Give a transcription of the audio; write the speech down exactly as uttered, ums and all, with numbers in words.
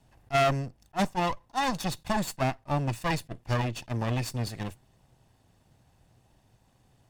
Um, I thought, I'll just post that on the Facebook page and my listeners are going to